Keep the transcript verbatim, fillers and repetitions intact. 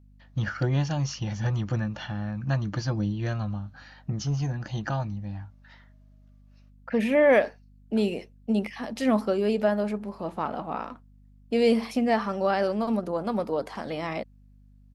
你合约上写着你不能谈，那你不是违约了吗？你经纪人可以告你的呀。可是你你看，这种合约一般都是不合法的话，因为现在韩国爱豆那么多那么多谈恋爱。